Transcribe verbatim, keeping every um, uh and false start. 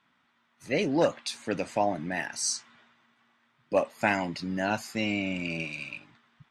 They looked for the fallen mass, but found nothing.